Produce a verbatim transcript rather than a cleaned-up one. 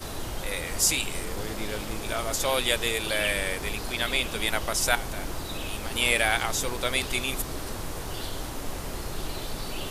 eh, sì, voglio dire, la, la soglia del, dell'inquinamento viene abbassata in maniera assolutamente ininfluente.